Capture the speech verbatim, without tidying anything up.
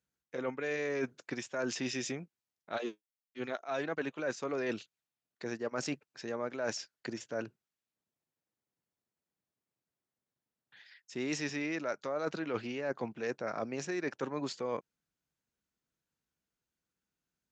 El hombre cristal, sí, sí, sí. Hay una, hay una película de solo de él que se llama así, se llama Glass, Cristal. Sí, sí, sí, la, toda la trilogía completa. A mí ese director me gustó.